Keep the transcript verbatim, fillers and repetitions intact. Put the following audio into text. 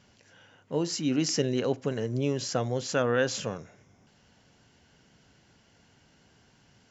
Ocie recently opened a new Samosa restaurant